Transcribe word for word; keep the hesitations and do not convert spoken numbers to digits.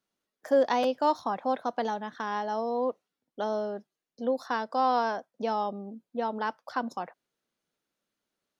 คือไอซ์ก็ขอโทษเขาไปแล้วนะคะ แล้ว เอ่อ ลูกค้าก็ยอม ยอมรับคำขอ โท